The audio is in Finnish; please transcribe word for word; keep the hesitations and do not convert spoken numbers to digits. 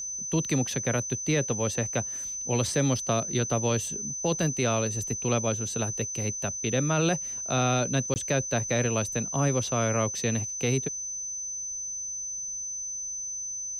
tutkimuksessa kerätty tieto voisi ehkä olla semmoista, jota voisi potentiaalisesti tulevaisuudessa lähteä kehittämään pidemmälle. Ää, näitä voisi käyttää ehkä erilaisten aivosairauksien, ehkä kehitys